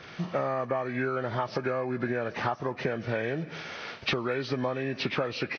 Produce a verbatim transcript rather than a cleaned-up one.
Uh, about a year and a half ago, we began a capital campaign to raise the money to try to secure